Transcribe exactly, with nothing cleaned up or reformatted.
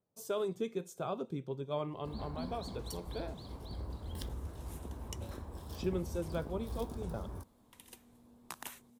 selling tickets to other people to go on, on, on my bus. That's not fair. Shimon says back, what are you talking about?